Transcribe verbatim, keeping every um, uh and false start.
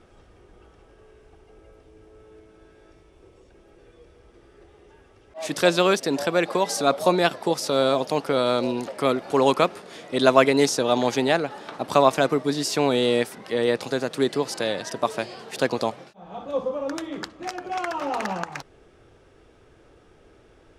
Je suis très heureux, c'était une très belle course. C'est ma première course euh, en tant que, euh, que pour l'Eurocup et de l'avoir gagnée, c'est vraiment génial. Après avoir fait la pole position et, et être en tête à tous les tours, c'était parfait. Je suis très content.